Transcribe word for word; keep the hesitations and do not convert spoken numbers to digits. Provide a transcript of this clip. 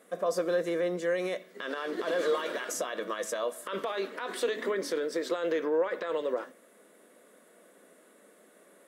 the possibility of injuring it, and I'm, I don't like that side of myself. And by absolute coincidence, it's landed right down on the rat.